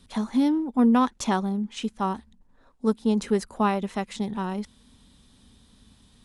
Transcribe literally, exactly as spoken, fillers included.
Tell him or not tell him, she thought, looking into his quiet, affectionate eyes.